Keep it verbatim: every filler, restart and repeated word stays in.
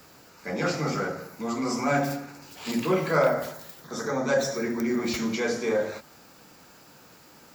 Конечно же, нужно знать не только законодательство, регулирующее участие